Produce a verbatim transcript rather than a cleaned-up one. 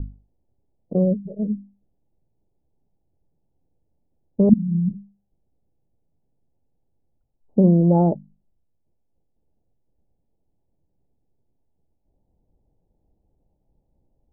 Uhum. Uhum. Sim, na...